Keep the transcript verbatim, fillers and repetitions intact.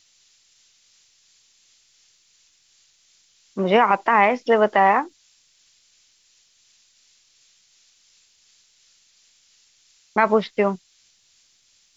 मुझे आता है इसलिए बताया। मैं पूछती हूँ।